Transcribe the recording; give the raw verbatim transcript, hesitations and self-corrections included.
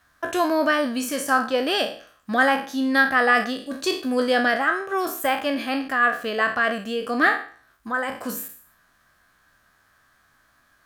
automobile विशेषज्ञले मलाई किन्नका लागि उचित मूल्यमा राम्रो सेकेन्ड ह्यान्ड कार फेला पारिदिएकोमा मलाई खुसी